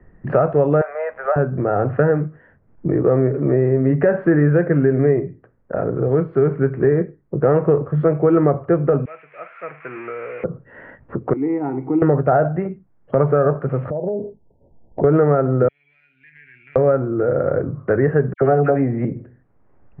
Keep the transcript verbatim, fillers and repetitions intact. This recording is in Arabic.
ساعات والله الميت الواحد ما فاهم، بيبقى مي- مي- بيكسل يذاكر للميت. يعني بص وصلت لإيه، وكمان خ- خصوصا كل ما بتفضل بقى تتأخر في ال- في الكلية، يعني كل ما بتعدي خلاص قربت تتخرج، كل ما ال- هو ال- التاريخ الدماغ ده بيزيد.